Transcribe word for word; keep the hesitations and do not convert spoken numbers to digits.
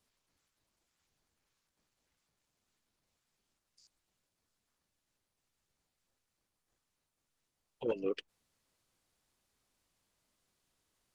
Olur.